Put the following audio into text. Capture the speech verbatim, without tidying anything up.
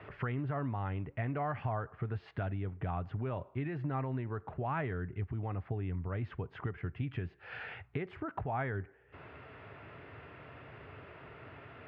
frames our mind and our heart for the study of God's will. It is not only required if we want to fully embrace what Scripture teaches, it's required